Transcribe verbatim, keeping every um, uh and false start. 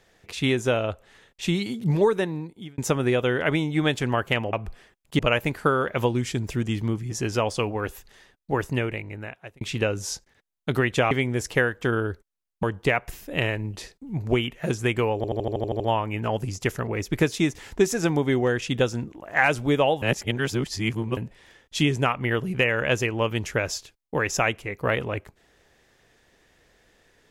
She is a she more than even some of the other. I mean, you mentioned Mark Hamill, but I think her evolution through these movies is also worth worth noting. In that, I think she does a great job giving this character more depth and weight as they go along in all these different ways. Because she is this is a movie where she doesn't, as with all the she is not merely there as a love interest or a sidekick, right? Like.